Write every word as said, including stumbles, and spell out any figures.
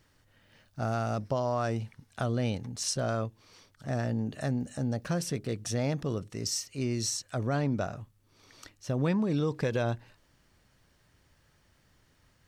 uh, by a lens. So, and and and the classic example of this is a rainbow. So when we look at a